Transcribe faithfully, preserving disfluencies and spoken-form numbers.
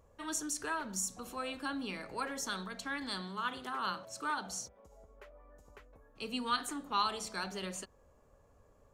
with some scrubs before you come here. Order some, return them, la-di-da. Scrubs. If you want some quality scrubs that are